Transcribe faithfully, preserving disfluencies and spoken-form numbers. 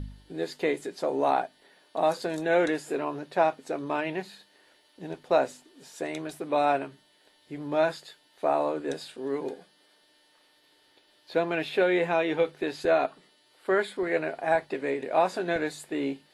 In this case, it's a lot. Also notice that on the top it's a minus and a plus, the same as the bottom. You must follow this rule. So I'm going to show you how you hook this up. First, we're going to activate it. Also notice the